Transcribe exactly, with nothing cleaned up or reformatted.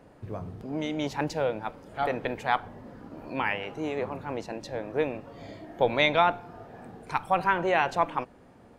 มีมีชั้นเชิงครับเป็นเป็นแทร็ปใหม่ที่ค่อนข้างมีชั้นเชิงซึ่งผมเองก็ค่อนข้างที่จะชอบทำ